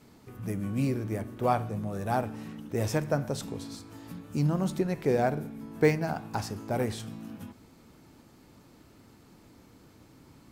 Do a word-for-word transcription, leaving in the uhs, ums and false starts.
de vivir, de actuar, de moderar, de hacer tantas cosas. Y no nos tiene que dar pena aceptar eso.